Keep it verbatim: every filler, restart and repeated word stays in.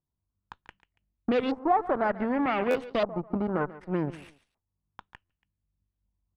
Mary Slessor na di woman wey stop di killing of twins.